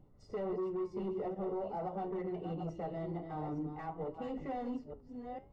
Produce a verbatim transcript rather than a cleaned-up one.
So we received a total of one hundred eighty-seven um, applications.